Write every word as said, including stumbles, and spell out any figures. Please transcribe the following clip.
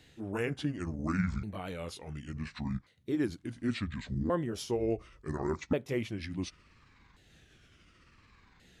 ranting and raving by us on the industry. It is. It, it should just warm your soul, and our expectation as you listen.